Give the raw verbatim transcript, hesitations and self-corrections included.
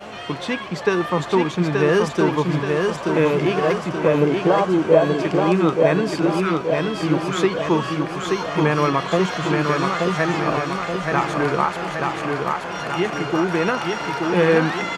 politik, i stedet for at stå i sådan et vadested, hvor vi vadested, hvor vi ikke rigtig faldet klart ud til den ene eller den anden side, ene eller den anden side, kunne se på, kunne se på Emmanuel Macron, Emmanuel Macron, han og Lars Løkke Rasmussen, Lars Løkke Rasmussen, virkelig gode venner, virkelig gode venner.